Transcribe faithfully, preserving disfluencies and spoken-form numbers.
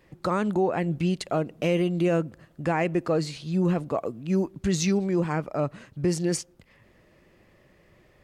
can't go and beat an Air India guy because you have got, you presume you have a business